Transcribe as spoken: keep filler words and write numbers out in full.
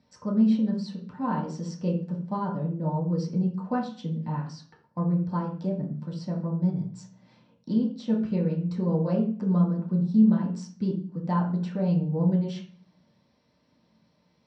Exclamation of surprise escaped the father, nor was any question asked or reply given for several minutes, each appearing to await the moment when he might speak without betraying womanish